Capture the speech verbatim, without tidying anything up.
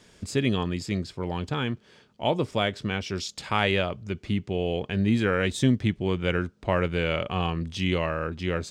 sitting on these things for a long time, all the Flag Smashers tie up the people, and these are, I assume, people that are part of the um, G R, G R